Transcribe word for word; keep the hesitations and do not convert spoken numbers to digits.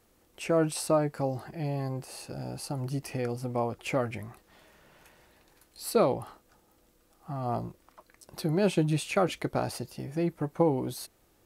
charge cycle and uh, some details about charging. So, um, to measure discharge capacity, they propose